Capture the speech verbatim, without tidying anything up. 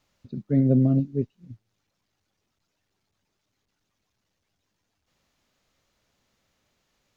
to bring the money with you.